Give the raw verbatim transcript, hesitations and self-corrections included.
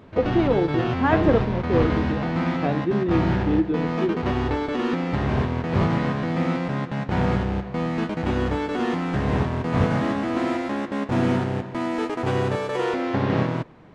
okey oldu. Her tarafın okey oldu diyor. Kendinle geri dönüşü.